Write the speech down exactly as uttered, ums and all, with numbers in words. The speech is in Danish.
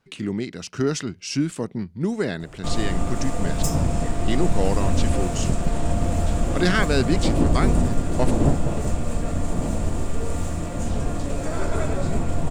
kilometers kørsel syd for den nuværende placering på Dybmasten. Endnu kortere til fods. Og det har været vigtigt for banken og for